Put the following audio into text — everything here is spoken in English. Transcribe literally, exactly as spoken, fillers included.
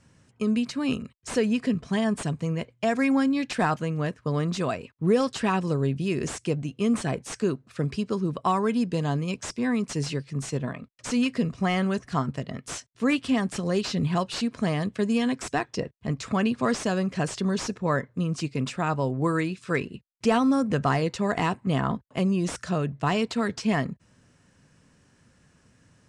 in between, so you can plan something that everyone you're traveling with will enjoy. Real traveler reviews give the inside scoop from people who've already been on the experiences you're considering, so you can plan with confidence. Free cancellation helps you plan for the unexpected, and twenty-four seven customer support means you can travel worry-free. Download the Viator app now and use code Viator ten.